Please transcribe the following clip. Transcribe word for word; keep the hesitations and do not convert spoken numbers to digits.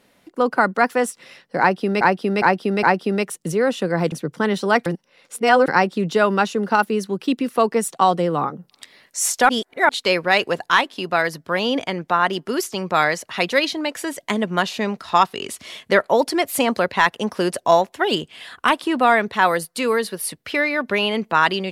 Low-carb breakfast. Their I Q Mix, I Q Mix, I Q Mix, I Q Mix, zero sugar, high replenish electrons. Snail or I Q Joe mushroom coffees will keep you focused all day long. Start your day right with I Q Bar's brain and body boosting bars, hydration mixes, and mushroom coffees. Their ultimate sampler pack includes all three. I Q Bar empowers doers with superior brain and body nutrition.